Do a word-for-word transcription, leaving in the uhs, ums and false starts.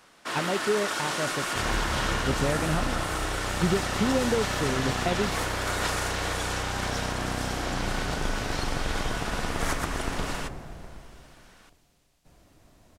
I might do it after I fix the back, which they're going to help me. You get two windows free with every...